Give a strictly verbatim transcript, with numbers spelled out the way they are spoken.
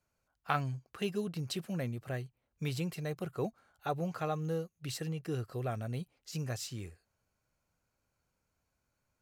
आं फैगौ दिन्थिफुंनायनिफ्राय मिजिं थिनायफोरखौ आबुं खालामनो बिसोरनि गोहोखौ लानानै जिंगा सियो।